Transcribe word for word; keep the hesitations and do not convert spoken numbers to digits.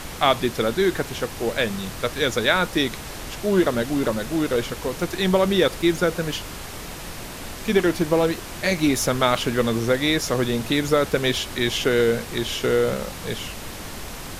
update-eled őket, és akkor ennyi. Tehát ez a játék, és újra, meg újra, meg újra, és akkor... Tehát én valami ilyet képzeltem, és kiderült, hogy valami egészen máshogy van az az egész, ahogy én képzeltem, és, és, és, és, és